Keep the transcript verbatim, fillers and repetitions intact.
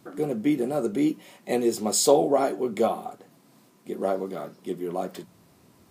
going to beat another beat, and is my soul right with God? Get right with God. Give your life to